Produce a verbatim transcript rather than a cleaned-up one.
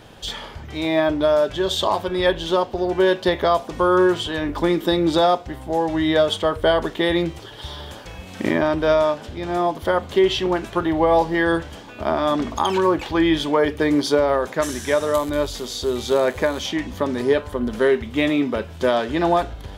and uh, just soften the edges up a little bit, take off the burrs and clean things up before we uh, start fabricating. And uh, you know, the fabrication went pretty well here. Um, I'm really pleased the way things uh, are coming together on this. This is uh, kind of shooting from the hip from the very beginning, but uh, you know what?